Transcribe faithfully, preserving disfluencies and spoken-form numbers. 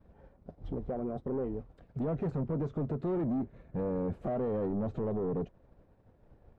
ci mettiamo il nostro meglio. Vi ho chiesto a un po' di ascoltatori di eh, fare il nostro lavoro.